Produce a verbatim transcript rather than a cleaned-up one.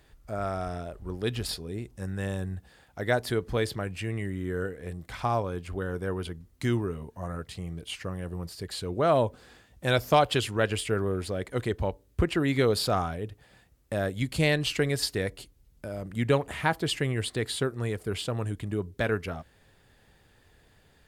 uh, religiously. And then I got to a place my junior year in college where there was a guru on our team that strung everyone's stick so well. And a thought just registered where it was like, okay, Paul, put your ego aside. Uh, you can string a stick. Um, you don't have to string your stick, certainly if there's someone who can do a better job.